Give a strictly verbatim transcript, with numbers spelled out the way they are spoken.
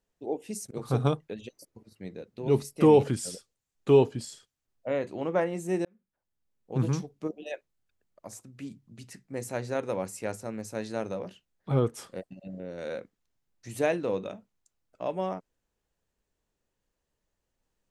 The Office mi yoksa Aha. Just Office miydi? The Yok, Office The diye mi geçiyordu? Office. The Office. Evet, onu ben izledim. Hı O da hı. çok böyle aslında bir bir tık mesajlar da var, siyasal mesajlar da var. Evet. Ee, güzel de o da. Ama